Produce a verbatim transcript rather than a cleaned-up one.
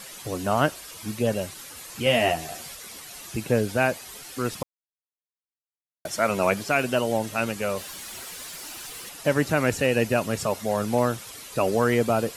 or not, you get a yeah, because that response. I don't know. I decided that a long time ago. Every time I say it, I doubt myself more and more. Don't worry about it.